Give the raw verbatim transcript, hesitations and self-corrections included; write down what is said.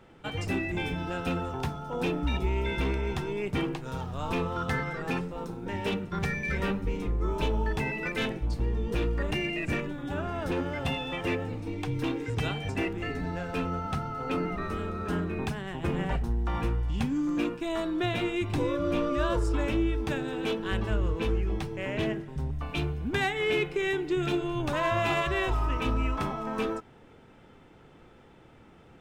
To be loved, oh yeah, the heart of a man can be broken to crazy love. He's got to be loved, oh my, my, my. You can make him your slave girl, I know you can. Make him do anything you want.